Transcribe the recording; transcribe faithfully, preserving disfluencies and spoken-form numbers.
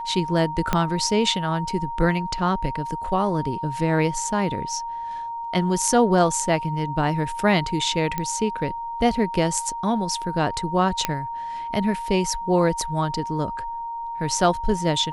She led the conversation on to the burning topic of the quality of various ciders, and was so well seconded by her friend who shared her secret that her guests almost forgot to watch her, and her face wore its wonted look. Her self-possession